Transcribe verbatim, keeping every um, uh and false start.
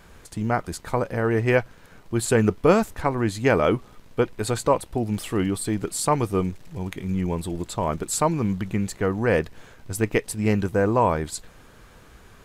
map, this colour area here, we're saying the birth colour is yellow, but as I start to pull them through, you'll see that some of them, well, we're getting new ones all the time, but some of them begin to go red as they get to the end of their lives.